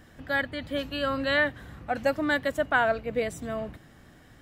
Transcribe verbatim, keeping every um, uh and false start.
करती ठीक ही होंगे। और देखो मैं कैसे पागल के भेष में हूँ।